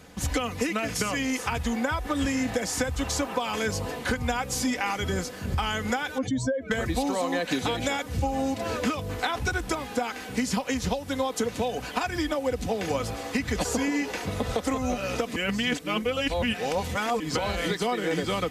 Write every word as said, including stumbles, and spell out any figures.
Skunks, he can see. I do not believe that Cedric Ceballos could not see out of this. I'm not what you say, bamboozled. I'm not fooled. Look, after the dunk, Doc, he's he's holding on to the pole. How did he know where the pole was? He could see through the. Yeah, me, I'm oh, oh, he's on it. He's on it. He's on it.